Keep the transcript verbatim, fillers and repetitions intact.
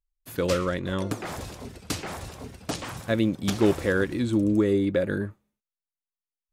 filler right now. Having Eagle Parrot is way better.